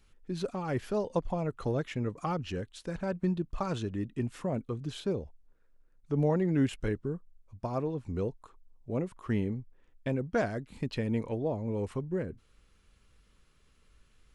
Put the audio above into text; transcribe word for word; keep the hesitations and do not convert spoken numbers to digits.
His eye fell upon a collection of objects that had been deposited in front of the sill. The morning newspaper, a bottle of milk, one of cream, and a bag containing a long loaf of bread.